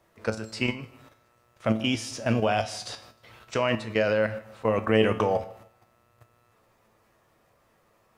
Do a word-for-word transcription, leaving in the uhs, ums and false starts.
because the team from East and West joined together for a greater goal.